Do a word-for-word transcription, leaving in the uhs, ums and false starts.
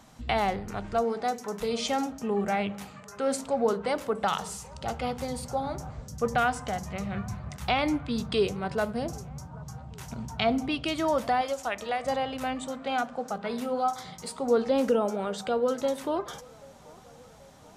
L मतलब होता है पोटेशियम क्लोराइड, तो इसको बोलते हैं पोटास। क्या कहते हैं इसको हम? पोटास कहते हैं। एन पी के मतलब है, एन पी के जो होता है, जो फर्टिलाइज़र एलिमेंट्स होते हैं, आपको पता ही होगा, इसको बोलते हैं ग्रोमोर्स। क्या बोलते हैं इसको?